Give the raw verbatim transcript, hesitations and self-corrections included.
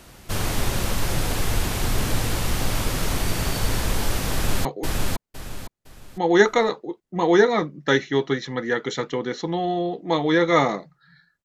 まあ、親から、まあ、親が代表取締役社長で、その、まあ、親が、